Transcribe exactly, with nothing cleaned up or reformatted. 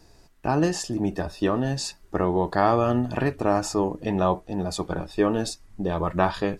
Tales limitaciones provocaban retraso en, la, en las operaciones de abordaje